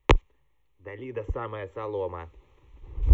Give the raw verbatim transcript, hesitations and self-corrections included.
dalida самая солома